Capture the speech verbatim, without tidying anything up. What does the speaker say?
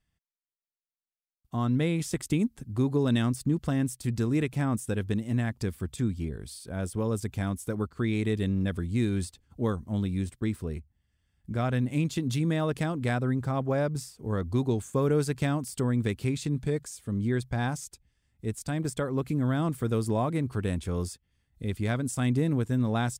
On May sixteenth, Google announced new plans to delete accounts that have been inactive for two years, as well as accounts that were created and never used, or only used briefly. Got an ancient Gmail account gathering cobwebs, or a Google Photos account storing vacation pics from years past? It's time to start looking around for those login credentials. If you haven't signed in within the last